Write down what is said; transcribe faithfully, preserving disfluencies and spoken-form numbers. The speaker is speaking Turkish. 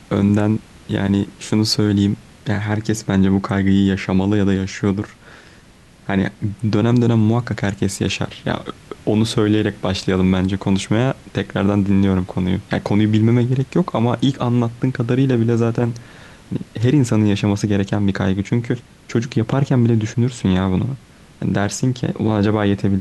Önden yani şunu söyleyeyim. Yani herkes bence bu kaygıyı yaşamalı ya da yaşıyordur. Hani dönem dönem muhakkak herkes yaşar. Ya onu söyleyerek başlayalım bence konuşmaya. Tekrardan dinliyorum konuyu. Yani konuyu bilmeme gerek yok ama ilk anlattığın kadarıyla bile zaten hani her insanın yaşaması gereken bir kaygı. Çünkü çocuk yaparken bile düşünürsün ya bunu. Yani dersin ki ulan acaba yetebilir